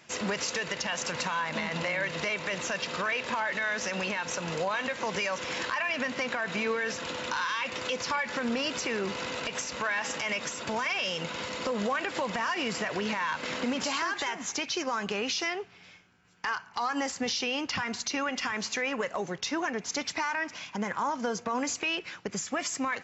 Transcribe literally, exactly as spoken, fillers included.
withstood the test of time, and they're, they've been such great partners, and we have some wonderful deals. I don't even think our viewers, I, it's hard for me to express and explain the wonderful values that we have. I mean, to have that stitch elongation Uh, on this machine, times two and times three, with over two hundred stitch patterns, and then all of those bonus feet with the Swift Smart